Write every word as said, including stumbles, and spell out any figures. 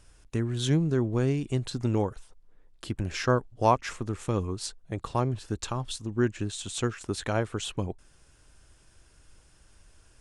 They resumed their way into the north, keeping a sharp watch for their foes and climbing to the tops of the ridges to search the sky for smoke.